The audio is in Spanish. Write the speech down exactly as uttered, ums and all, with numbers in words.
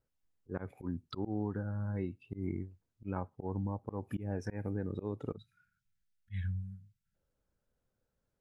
la cultura y que la forma propia de ser de nosotros. Pero